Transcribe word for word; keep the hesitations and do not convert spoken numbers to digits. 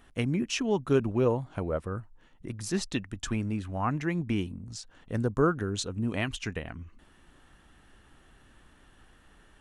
A mutual goodwill, however, existed between these wandering beings and the burghers of New Amsterdam.